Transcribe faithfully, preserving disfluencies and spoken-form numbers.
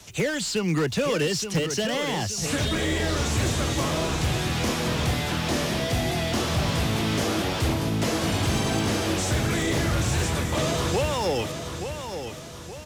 Here's some gratuitous Here's some tits gratuitous and ass. Simply irresistible. Simply irresistible. Whoa.